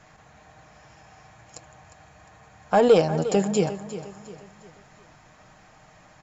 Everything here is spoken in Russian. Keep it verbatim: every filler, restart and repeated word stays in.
але ну ты где